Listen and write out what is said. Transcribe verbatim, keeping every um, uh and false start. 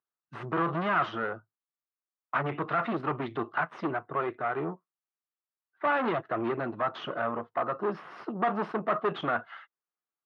Zbrodniarze. A nie potrafisz zrobić dotacji na projektariów? Fajnie, jak tam jeden, dwa, trzy euro wpada. To jest bardzo sympatyczne.